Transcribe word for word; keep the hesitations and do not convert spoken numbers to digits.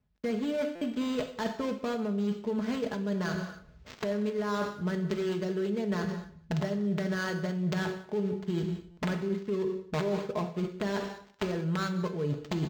ꯆꯍꯤ ꯑꯁꯤꯒꯤ ꯑꯇꯣꯞꯄ ꯃꯃꯤ ꯀꯨꯝꯍꯩ ꯑꯃꯅ ꯁꯔꯃꯤꯂꯥ ꯃꯟꯗ꯭ꯔꯦꯒ ꯂꯣꯏꯅꯅ ꯗꯟ ꯗꯅꯥ ꯗꯟꯗ ꯀꯨꯝꯈꯤ, ꯃꯗꯨꯁꯨ ꯕꯣꯛꯁ ꯑꯣꯐꯤꯁꯇ ꯁꯦꯜ ꯃꯥꯡꯕ ꯑꯣꯏꯈꯤ꯫